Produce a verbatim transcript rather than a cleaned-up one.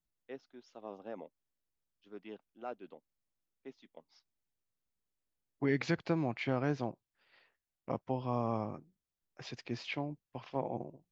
Est-ce que ça va vraiment? Je veux dire, là-dedans. Qu'est-ce que tu penses? Oui, exactement, tu as raison. Par rapport à, à cette question, parfois